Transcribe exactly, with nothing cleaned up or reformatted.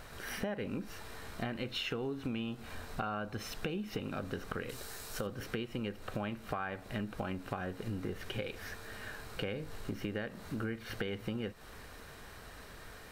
settings, and it shows me uh, the spacing of this grid. So the spacing is zero point five and zero point five in this case. Okay, you see that grid spacing is